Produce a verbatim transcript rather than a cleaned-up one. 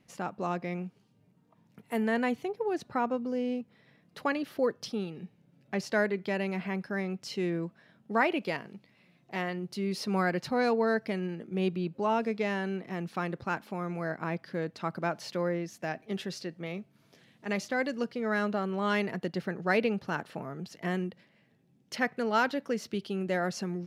stopped blogging. And then I think it was probably twenty fourteen, I started getting a hankering to write again and do some more editorial work and maybe blog again and find a platform where I could talk about stories that interested me. And I started looking around online at the different writing platforms. And technologically speaking, there are some